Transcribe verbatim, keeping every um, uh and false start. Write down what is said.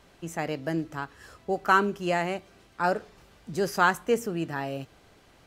सारे बंद था, वो काम किया है। और जो स्वास्थ्य सुविधाएं